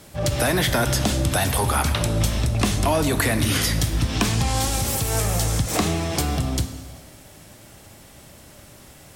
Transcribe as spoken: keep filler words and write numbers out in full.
Deine Stadt, dein Programm. All you can eat.